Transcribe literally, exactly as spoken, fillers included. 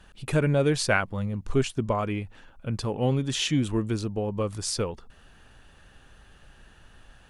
He cut another sapling and pushed the body until only the shoes were visible above the silt.